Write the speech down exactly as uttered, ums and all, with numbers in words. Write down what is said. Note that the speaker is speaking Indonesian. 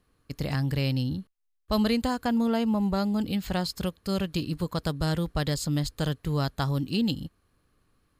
Fitri Anggreni, pemerintah akan mulai membangun infrastruktur di ibu kota baru pada semester dua tahun ini.